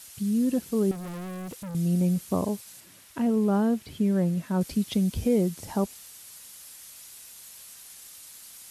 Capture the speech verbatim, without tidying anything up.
beautifully layered and meaningful. I loved hearing how teaching kids helped